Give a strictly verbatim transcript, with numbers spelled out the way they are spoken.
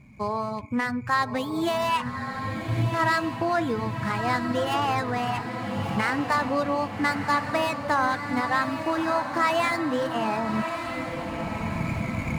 Huwag ng kabaye, narampulyo kayang diewe. Nang kaburuk ng kapetot, narampulyo kayang diem.